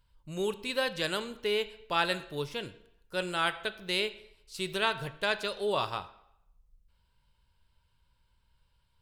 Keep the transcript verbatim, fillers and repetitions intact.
मूर्ति दा जनम ते पालन-पोशन कर्नाटक दे शिदलाघट्टा च होआ हा।